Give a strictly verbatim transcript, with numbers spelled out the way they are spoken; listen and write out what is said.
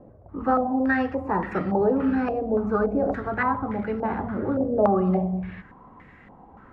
Vâng, hôm nay cái sản phẩm mới hôm nay em muốn giới thiệu cho các bác là một cái mã mũ lưng nồi này.